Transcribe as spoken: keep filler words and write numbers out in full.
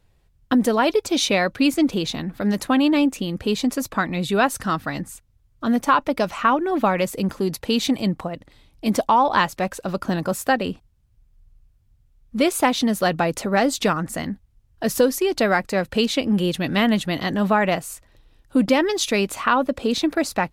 I'm delighted to share a presentation from the twenty nineteen Patients as Partners U S Conference on the topic of how Novartis includes patient input into all aspects of a clinical study. This session is led by Therese Johnson, Associate Director of Patient Engagement Management at Novartis, who demonstrates how the patient perspective